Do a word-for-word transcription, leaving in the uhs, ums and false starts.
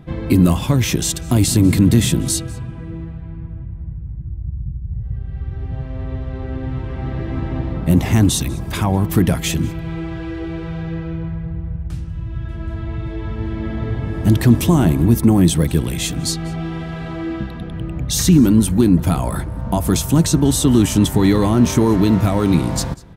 in the harshest icing conditions. Enhancing power production and complying with noise regulations. Siemens Wind Power offers flexible solutions for your onshore wind power needs